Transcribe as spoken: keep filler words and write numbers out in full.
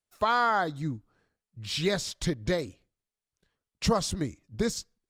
fire you just today. Trust me, this